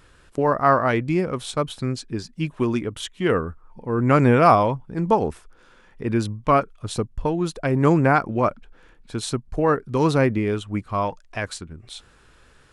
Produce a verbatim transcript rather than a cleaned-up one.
For our idea of substance is equally obscure, or none at all, in both. It is but a supposed I know not what to support those ideas we call accidents.